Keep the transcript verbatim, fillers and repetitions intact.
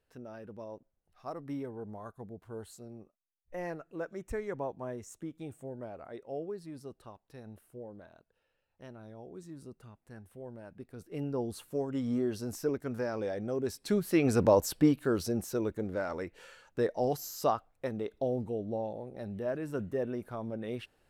tonight about how to be a remarkable person. And let me tell you about my speaking format. I always use a top ten format. And I always use the top ten format because in those forty years in Silicon Valley, I noticed two things about speakers in Silicon Valley. They all suck and they all go long, and that is a deadly combination.